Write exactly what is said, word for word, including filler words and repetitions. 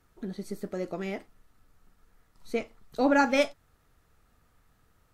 no sé si se puede comer. Sí, obra de